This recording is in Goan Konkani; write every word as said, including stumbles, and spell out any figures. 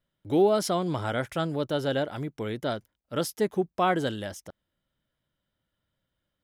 गोवा सावन महाराष्ट्रांत वता जाल्यार आमी पळयतात, रस्ते खूब पाड जाल्ले आसतात.